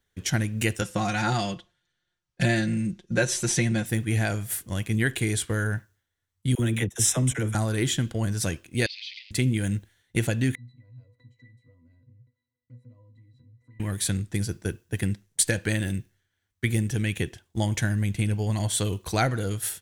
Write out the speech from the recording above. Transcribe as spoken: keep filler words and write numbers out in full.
trying to get the thought out. And that's the same I think we have, like in your case, where you want to get to some sort of validation point. It's like, yes, continue. And if I do frameworks and things that, that, that can step in and begin to make it long-term maintainable and also collaborative,